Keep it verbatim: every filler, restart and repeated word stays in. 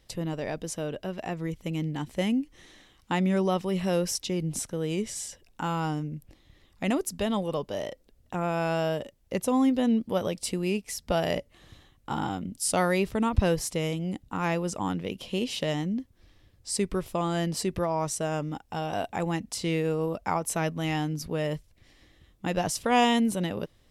to another episode of Everything and Nothing. I'm your lovely host, Jaden Scalise. Um, I know it's been a little bit. Uh, it's only been, what, like two weeks, but um, sorry for not posting. I was on vacation. Super fun, super awesome. Uh, I went to Outside Lands with my best friends, and it was